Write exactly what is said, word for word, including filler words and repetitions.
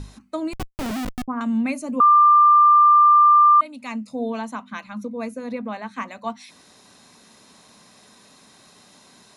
ตรงนี้ความไม่สะดวกได้มีการโทรศัพท์หาทางซูเปอร์ไวเซอร์เรียบร้อยแล้วค่ะแล้วก็